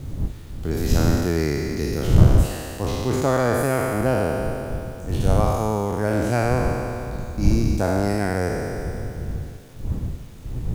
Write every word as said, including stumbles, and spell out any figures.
precisamente de, de ellos. Por supuesto, agradecer al jurado el trabajo realizado y también agradecer